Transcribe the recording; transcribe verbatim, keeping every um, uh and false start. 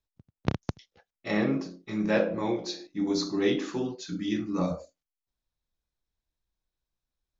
And in that mode he was grateful to be in love.